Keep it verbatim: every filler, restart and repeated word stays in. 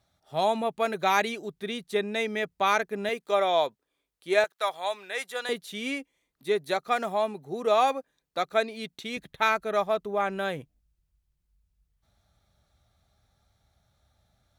हम अपन गाड़ी उत्तरी चेन्नईमे पार्क नहि करब किएक तँ हम नहि जनैत छी जे जखन हम घुरब तखन ई ठीक ठाक रहत वा नहि।